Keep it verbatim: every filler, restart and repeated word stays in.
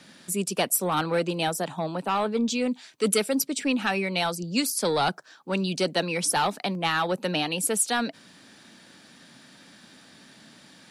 Easy to get salon-worthy nails at home with Olive and June. The difference between how your nails used to look when you did them yourself and now with the Mani system